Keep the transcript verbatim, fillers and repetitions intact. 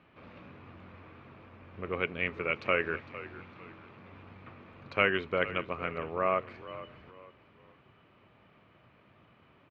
I'm gonna go ahead and aim for that tiger. The tiger's backing up behind the rock.